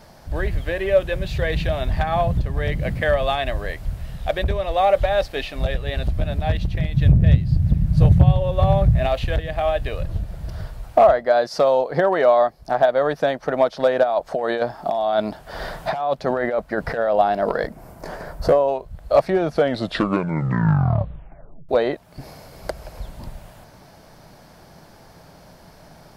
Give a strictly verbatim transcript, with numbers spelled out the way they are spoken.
Brief video demonstration on how to rig a Carolina rig. I've been doing a lot of bass fishing lately and it's been a nice change in pace. So follow along and I'll show you how I do it. Alright guys, so here we are. I have everything pretty much laid out for you on how to rig up your Carolina rig. So a few of the things that you're going to do. Wait.